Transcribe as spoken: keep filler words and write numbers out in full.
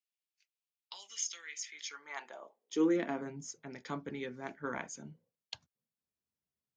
All the stories feature Mandel, Julia Evans, and the company Event Horizon.